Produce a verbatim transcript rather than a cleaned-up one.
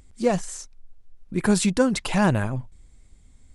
Yes, because you don't care now.